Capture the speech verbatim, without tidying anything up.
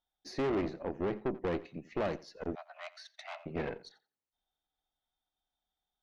series of record-breaking flights over the next ten years.